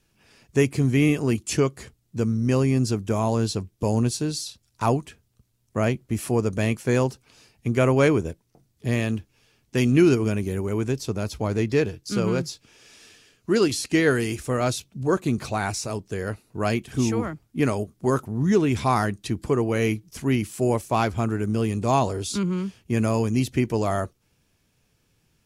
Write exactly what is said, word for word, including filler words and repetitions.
They conveniently took the millions of dollars of bonuses out, right, before the bank failed and got away with it. And they knew they were going to get away with it, so that's why they did it. So mm-hmm. it's really scary for us working class out there, right, who, sure. you know, work really hard to put away three, four, five hundred, a million dollars, mm-hmm. you know, and these people are